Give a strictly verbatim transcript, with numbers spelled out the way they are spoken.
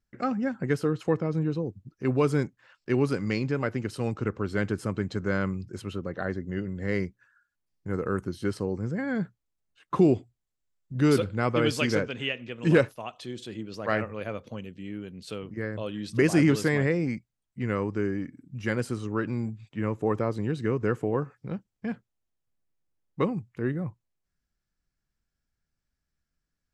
Oh yeah, I guess it was four thousand years old. It wasn't it wasn't main to them. I think if someone could have presented something to them, especially like Isaac Newton, hey, you know, the Earth is this old. He's like, eh, cool, good. So now that it was I like see something that, he hadn't given a lot yeah. of thought to, so he was like, right. I don't really have a point of view, and so yeah. I'll use. The Basically, Bible he was saying, my... hey, you know, the Genesis was written, you know, four thousand years ago. Therefore, uh, yeah, boom, there you go.